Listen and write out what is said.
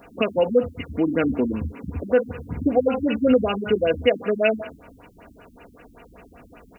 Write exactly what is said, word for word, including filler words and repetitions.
কবচ পরিধান করুন। অর্থাৎ খুব অল্পের জন্য বাঁধতে পারছি, আপনারা